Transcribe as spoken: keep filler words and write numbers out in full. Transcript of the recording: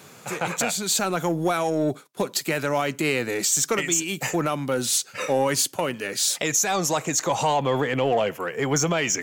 It doesn't sound like a well put together idea. This it's got to be equal numbers, or it's pointless. It sounds like it's got Harmer written all over it. It was amazing.